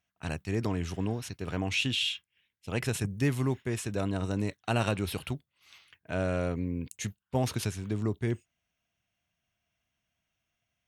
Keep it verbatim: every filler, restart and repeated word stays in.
à la télé, dans les journaux, c'était vraiment chiche. C'est vrai que ça s'est développé ces dernières années, à la radio surtout. Euh, tu penses que ça s'est développé